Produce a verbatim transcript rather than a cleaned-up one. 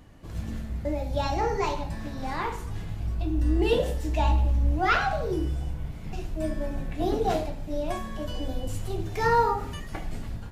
When the yellow light appears, it means to get ready. When the green light appears, it means to go.